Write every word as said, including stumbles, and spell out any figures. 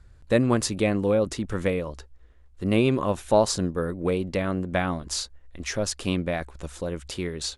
Then once again loyalty prevailed. The name of Felsenburgh weighed down the balance, and trust came back with a flood of tears.